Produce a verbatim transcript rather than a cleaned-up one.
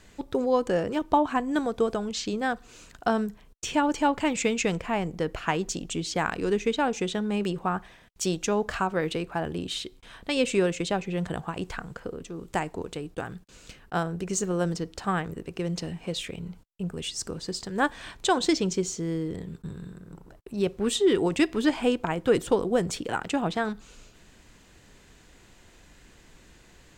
多的，要包含那么多东西，那嗯，挑挑看选选看的排挤之下，有的学校的学生 maybe 花几周 cover 这一块的历史，那也许有的学校学生可能花一堂课就带过这一段、um, because of a limited time that they given to history and English school system。 那这种事情其实嗯，也不是，我觉得不是黑白对错的问题啦，就好像